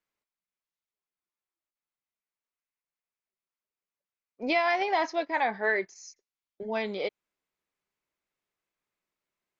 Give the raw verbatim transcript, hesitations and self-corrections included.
Yeah, I think that's what kind of hurts when it